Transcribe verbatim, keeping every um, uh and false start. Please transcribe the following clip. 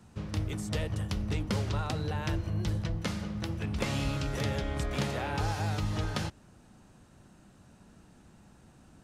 Instead, they roam our land. The need